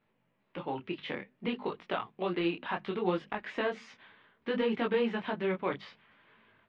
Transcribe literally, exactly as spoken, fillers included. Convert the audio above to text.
the whole picture. They could, ta. All they had to do was access the database that had the reports.